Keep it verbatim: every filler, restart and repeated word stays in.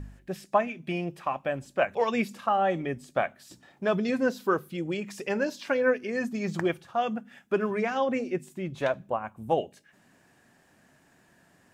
despite being top-end spec, or at least high mid-specs. Now, I've been using this for a few weeks, and this trainer is the Zwift Hub, but in reality, it's the Jet Black Volt.